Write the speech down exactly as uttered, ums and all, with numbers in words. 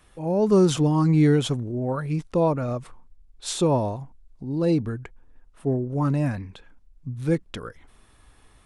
All those long years of war he thought of, saw, labored for one end: victory.